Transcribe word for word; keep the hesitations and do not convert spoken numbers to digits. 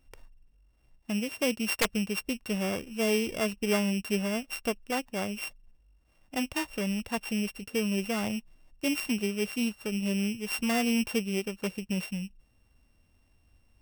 And this lady stopping to speak to her, though as belonging to her, stopped likewise. And Catherine, catching Mister Kilmer's eye, instantly received from him the smiling tribute of recognition.